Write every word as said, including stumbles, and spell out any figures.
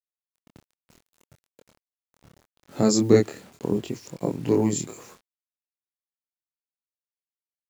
хасбек против абдурозиков